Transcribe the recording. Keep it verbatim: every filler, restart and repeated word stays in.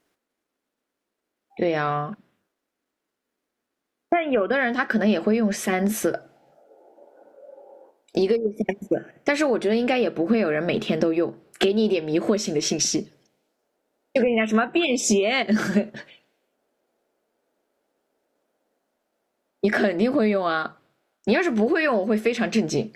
对呀，但有的人他可能也会用三次，一个月三次，但是我觉得应该也不会有人每天都用，给你一点迷惑性的信息，就跟你讲什么便携，你肯定会用啊。你要是不会用，我会非常震惊。